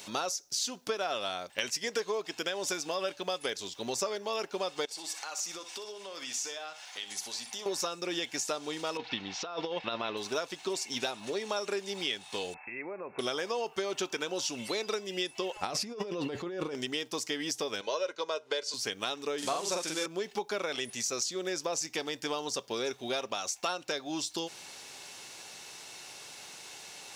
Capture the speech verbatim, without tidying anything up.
más superada. El siguiente juego que tenemos es Mortal Kombat Versus. Como saben, Mortal Kombat Versus ha sido toda una odisea en dispositivos Android, ya que está muy mal optimizado, da malos gráficos y da muy mal rendimiento. Y bueno, con la Lenovo P ocho tenemos un buen rendimiento. Ha sido de los mejores rendimientos que he visto de Mortal Kombat Versus en Android. Vamos a tener muy pocas ralentizaciones. Básicamente vamos a poder jugar bastante a gusto.